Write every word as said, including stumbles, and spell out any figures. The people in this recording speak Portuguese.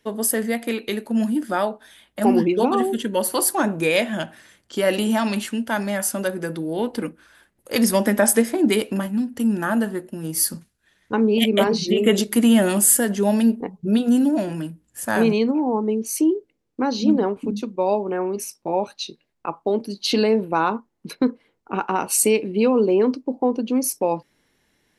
Você vê aquele, ele como um rival. É um como jogo de rival. futebol. Se fosse uma guerra, que ali realmente um tá ameaçando a vida do outro, eles vão tentar se defender, mas não tem nada a ver com isso. Amiga, É briga de imagine. criança, de homem, menino homem, sabe? Menino homem, sim. Imagina, é um futebol, né? Um esporte a ponto de te levar a, a ser violento por conta de um esporte.